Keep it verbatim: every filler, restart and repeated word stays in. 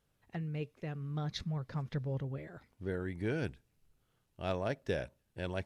and make them much more comfortable to wear. Very good. I like that. And like